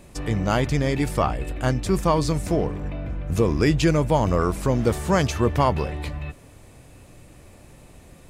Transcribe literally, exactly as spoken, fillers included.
In nineteen eighty-five and two thousand four, the Legion of Honor from the French Republic.